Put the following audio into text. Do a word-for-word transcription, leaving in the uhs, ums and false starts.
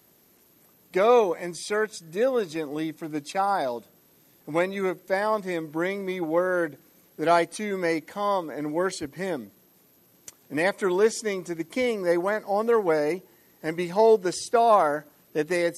Go and search diligently for the child. And when you have found him, bring me word that I too may come and worship him." And after listening to the king, they went on their way, and behold, the star that they had